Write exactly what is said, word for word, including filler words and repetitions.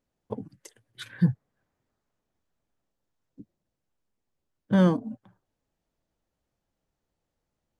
と思ってる。うん。